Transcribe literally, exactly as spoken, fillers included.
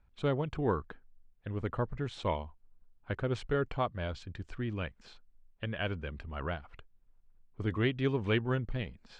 So I went to work, and with a carpenter's saw, I cut a spare topmast into three lengths, and added them to my raft. With a great deal of labor and pains,